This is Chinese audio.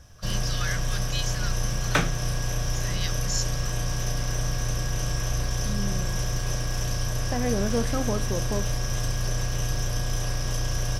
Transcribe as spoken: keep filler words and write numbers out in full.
但是有的时候生活所迫。